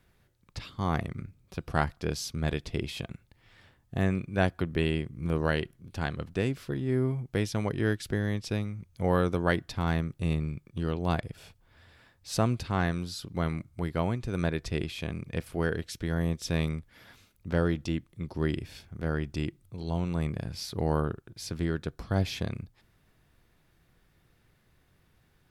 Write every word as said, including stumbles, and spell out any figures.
time to practice meditation. And that could be the right time of day for you based on what you're experiencing, or the right time in your life. Sometimes when we go into the meditation, if we're experiencing very deep grief, very deep loneliness, or severe depression,